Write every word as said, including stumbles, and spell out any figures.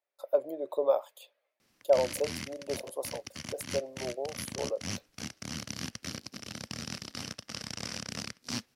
avenue de Comarque, quarante-sept mille deux cent soixante, Castelmoron-sur-Lot.